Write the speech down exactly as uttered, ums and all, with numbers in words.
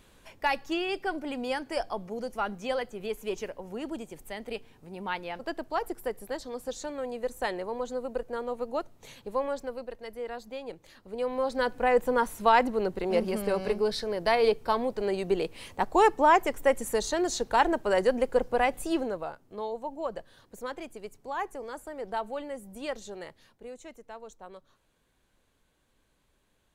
Какие комплименты будут вам делать весь вечер? Вы будете в центре внимания. Вот это платье, кстати, знаешь, оно совершенно универсальное. Его можно выбрать на Новый год, его можно выбрать на день рождения. В нем можно отправиться на свадьбу, например, mm-hmm. если вы приглашены, да, или к кому-то на юбилей. Такое платье, кстати, совершенно шикарно подойдет для корпоративного Нового года. Посмотрите, ведь платье у нас с вами довольно сдержанное. При учете того, что оно